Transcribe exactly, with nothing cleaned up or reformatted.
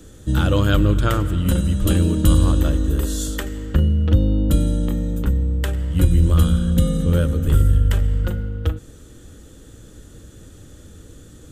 I don't have no time for you to be playing with my heart like this. You'll be mine forever, baby.